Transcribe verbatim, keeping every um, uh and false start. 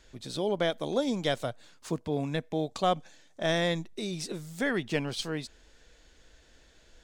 which is all about the Leongatha Football Netball Club, and he's very generous for his